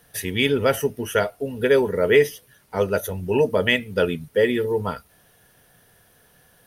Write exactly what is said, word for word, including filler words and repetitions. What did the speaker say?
La Guerra Civil va suposar un greu revés al desenvolupament de l'Imperi Romà.